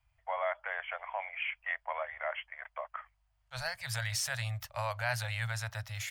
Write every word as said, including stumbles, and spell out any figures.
alá teljesen hamis képaláírást írtak. Az elképzelés szerint a gázai övezetet és